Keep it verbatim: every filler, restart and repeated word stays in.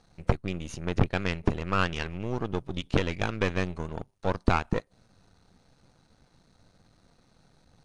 quindi simmetricamente le mani al muro, dopodiché le gambe vengono portate